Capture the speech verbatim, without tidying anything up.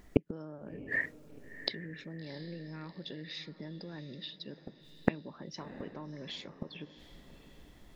一个，就是说年龄啊，或者是时间段，你是觉得，哎，我很想回到那个时候，就是